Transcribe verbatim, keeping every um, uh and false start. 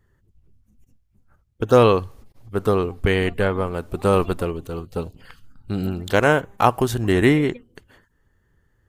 Betul, betul, beda banget. Betul, betul, betul, betul. Mm-mm. Karena aku sendiri